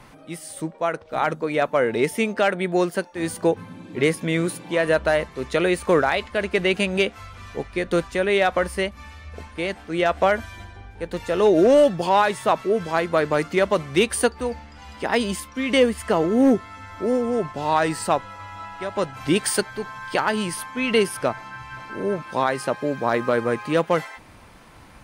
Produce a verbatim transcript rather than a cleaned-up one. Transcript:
इस super car को यहाँ पर रेसिंग कार भी बोल सकते हो, इसको रेस में यूज़ किया जाता है। तो चलो इसको राइड करके देखेंगे। ओके तो चलो यहाँ पर से ओके तो यहाँ पर ओके तो चलो। ओ भाई साहब, ओ भाई भाई भाई तो यहाँ पर देख सकते हो क्या स्पीड है इसका। ओ ओ भाई साहब यहाँ पर देख सकते हो क्या ही स्पीड है इसका। ओ भाई साहब, ओ भाई भाई भाई तो यहाँ पर